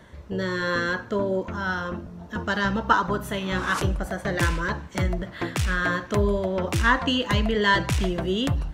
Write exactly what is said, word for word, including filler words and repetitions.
na to um, para mapaabot sa inyo ang aking pasasalamat, and uh, to Ate Aimilad T V,